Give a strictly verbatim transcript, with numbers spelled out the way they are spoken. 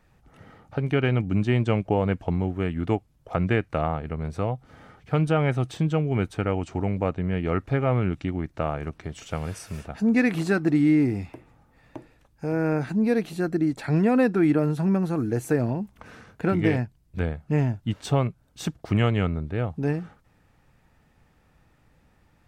한겨레는 문재인 정권의 법무부에 유독 관대했다 이러면서 현장에서 친정부 매체라고 조롱받으며 열패감을 느끼고 있다 이렇게 주장을 했습니다. 한겨레 기자들이 어, 한겨레 기자들이 작년에도 이런 성명서를 냈어요. 그런데 이게, 네, 네. 이천십구 년이었는데요. 네.